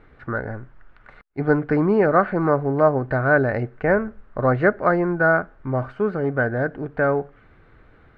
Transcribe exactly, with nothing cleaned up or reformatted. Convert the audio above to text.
Tushunmagan. Ibn Taymiy rahimahullohu ta'ala aytgan, Rajab oyida maxsus ibodat o'tav